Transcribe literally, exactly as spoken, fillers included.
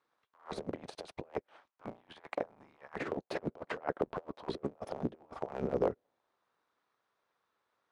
beats display. The music and the actual tempo track of Pro Tools have nothing to do with one another.